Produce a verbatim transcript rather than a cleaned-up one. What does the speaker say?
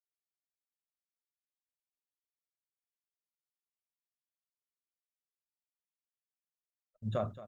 Chuẩn.